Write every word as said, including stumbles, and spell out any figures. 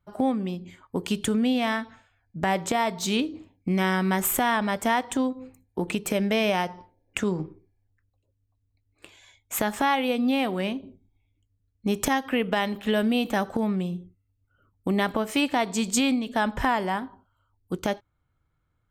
kumi ukitumia bajaji na masaa matatu ukitembea tu. Safari yenyewe ni takriban kilomita kumi. Unapofika jijini Kampala uta